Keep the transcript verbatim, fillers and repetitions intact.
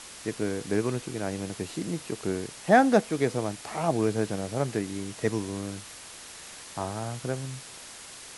이제 그 멜버른 쪽이나 아니면은 그 시드니 쪽 그 해안가 쪽에서만 다 모여 살잖아, 사람들이 대부분. 아, 그러면